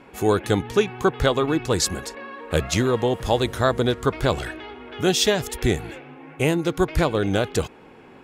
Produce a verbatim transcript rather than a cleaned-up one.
for a complete propeller replacement, a durable polycarbonate propeller, the shaft pin, and the propeller nut to